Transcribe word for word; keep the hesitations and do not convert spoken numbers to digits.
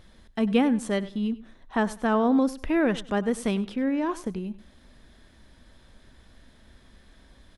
Again, said he, hast thou almost perished by the same curiosity?